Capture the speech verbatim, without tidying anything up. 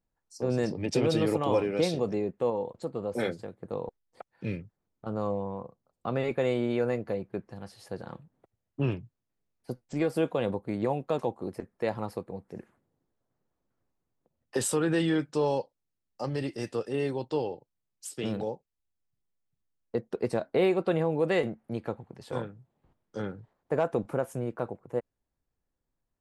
そうね、そうそう。めちゃ自めちゃ喜分のそのばれるらしいね。言語で言うと、ちょっと脱線しうん。ちゃうけど、うん。あのーアメリカによねんかん行くって話したじゃん。うん。卒業する頃には僕よんカ国絶対話そうと思ってる。え、それで言うと、アメリ、えっと、英語とスペうん。イン語。えっと、え、じゃあ、英語と日本語でにカ国でしょ？うん。うん。だからあとプラスにカ国で、